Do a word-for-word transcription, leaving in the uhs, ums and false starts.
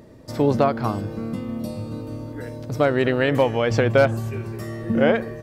tools dot com. That's my reading rainbow voice right there. Right?